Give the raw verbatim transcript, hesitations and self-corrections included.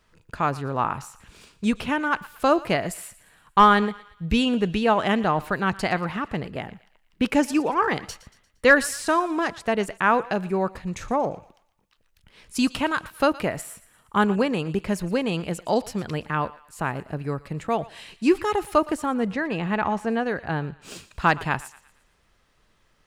cause your loss. You cannot focus on being the be all end all for it not to ever happen again, because you aren't. There's so much that is out of your control. So you cannot focus on winning, because winning is ultimately outside of your control. You've got to focus on the journey. I had also another um, podcast